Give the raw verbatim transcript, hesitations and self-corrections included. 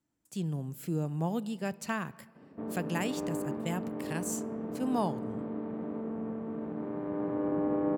Sinum für morgiger Tag. Vergleicht das Adverb krass für morgen.